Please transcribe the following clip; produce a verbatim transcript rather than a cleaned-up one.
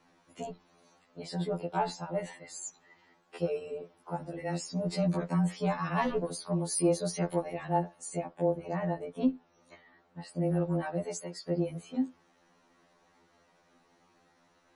Sí, y eso es lo que pasa a veces, que cuando le das mucha importancia a algo es como si eso se apoderara, se apoderara de ti. ¿Has tenido alguna vez esta experiencia?